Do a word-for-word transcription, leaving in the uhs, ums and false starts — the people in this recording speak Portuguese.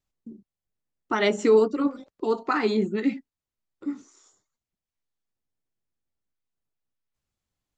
Parece outro, outro país, né?